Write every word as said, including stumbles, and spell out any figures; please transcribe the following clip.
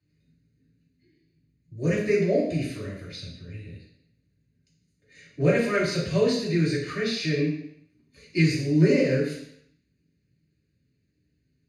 What if they won't be forever separated? What if what I'm supposed to do as a Christian is live